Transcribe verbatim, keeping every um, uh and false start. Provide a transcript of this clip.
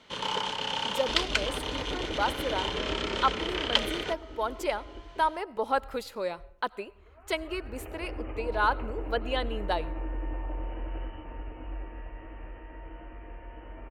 ਜਦੋਂ ਮੈਂ sleeper bus ਰਾਹੀਂ ਆਪਣੀ ਮੰਜ਼ਿਲ ਤੱਕ ਪਹੁੰਚਿਆ ਤਾਂ ਮੈਂ ਬਹੁਤ ਖੁਸ਼ ਹੋਇਆ ਅਤੇ ਚੰਗੇ ਬਿਸਤਰੇ ਉੱਤੇ ਰਾਤ ਨੂੰ ਵਧੀਆ ਨੀਂਦ ਆਈ।